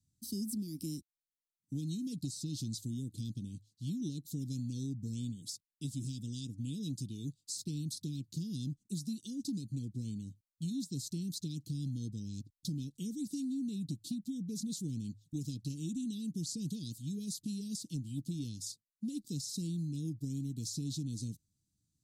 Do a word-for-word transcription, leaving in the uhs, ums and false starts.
Foods Market. When you make decisions for your company, you look for the no-brainers. If you have a lot of mailing to do, Stamps dot com is the ultimate no-brainer. Use the Stamps dot com mobile app to mail everything you need to keep your business running with up to eighty-nine percent off U S P S and U P S. Make the same no-brainer decision as a